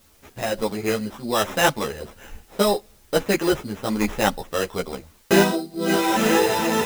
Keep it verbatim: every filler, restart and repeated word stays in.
pads over here, and this is where our sampler is. So let's take a listen to some of these samples very quickly.